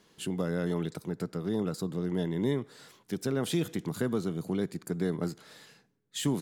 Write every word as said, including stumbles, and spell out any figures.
שום בעיה היום לתכנת אתרים, לעשות דברים מעניינים, תרצה להמשיך, תתמחה בזה וכולי, תתקדם. אז שוב,